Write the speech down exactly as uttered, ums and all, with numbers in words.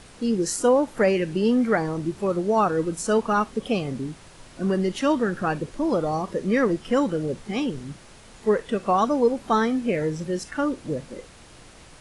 He was so afraid of being drowned before the water would soak off the candy, and when the children tried to pull it off, it nearly killed him with pain, for it took all the little fine hairs of his coat with it.